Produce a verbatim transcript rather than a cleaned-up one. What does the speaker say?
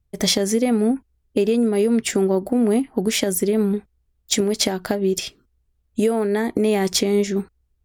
etashaziremu eri enyuma y'omucungwa gumwe ogushaziremu kimwe kya kabiri yoona neya kyenju.